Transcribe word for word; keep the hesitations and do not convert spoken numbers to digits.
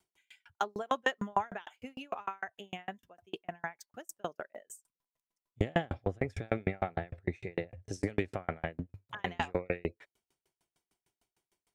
a little bit more about who you are and what the Interact Quiz Builder is. Yeah, well, thanks for having me on. I appreciate it. This is going to be fun. I, I enjoy